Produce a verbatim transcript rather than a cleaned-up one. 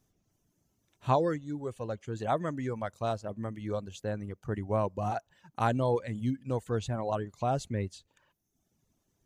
How are you with electricity? I remember you in my class. I remember you understanding it pretty well, but I know, and you know firsthand, a lot of your classmates,